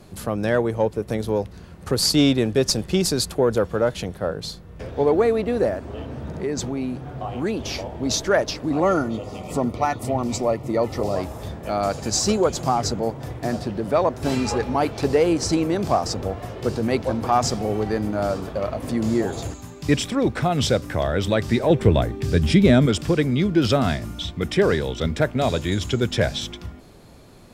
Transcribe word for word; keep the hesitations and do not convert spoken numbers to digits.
From there, we hope that things will proceed in bits and pieces towards our production cars. Well, the way we do that is we reach, we stretch, we learn from platforms like the Ultralight uh, to see what's possible and to develop things that might today seem impossible, but to make them possible within uh, a few years. It's through concept cars like the Ultralight that G M is putting new designs, materials, and technologies to the test.